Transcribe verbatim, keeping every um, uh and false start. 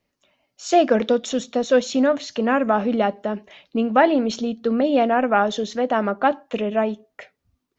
Seekord otsustas Ossinovski Narva hüljata ning valimisliitu Meie Narva asus vedama Katri Raik.